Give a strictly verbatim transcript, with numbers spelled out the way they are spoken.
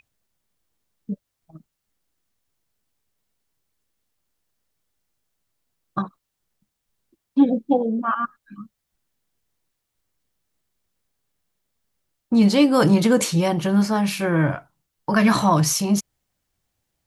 哦，天呐，你这个你这个体验真的算是，我感觉好新鲜。